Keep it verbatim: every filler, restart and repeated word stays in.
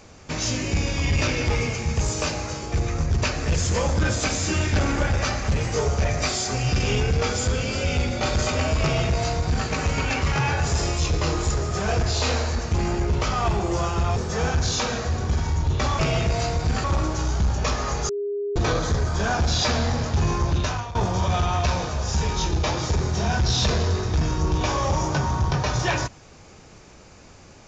Smoke us a cigarette and go back to sleep, sleep, sleep. Sexual seduction, oh wow, seduction. Sexual seduction, oh wow, sexual seduction.